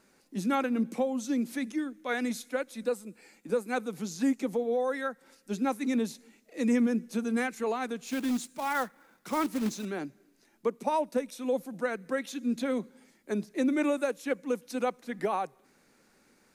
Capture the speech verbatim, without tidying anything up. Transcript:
He's not an imposing figure by any stretch. He doesn't, he doesn't have the physique of a warrior. There's nothing in, his, in him into the natural eye that should inspire confidence in men. But Paul takes a loaf of bread, breaks it in two, and in the middle of that ship lifts it up to God.